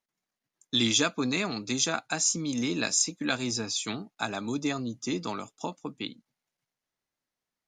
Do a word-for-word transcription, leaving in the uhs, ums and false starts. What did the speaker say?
Les Japonais ont déjà assimilé la sécularisation à la modernité dans leur propre pays.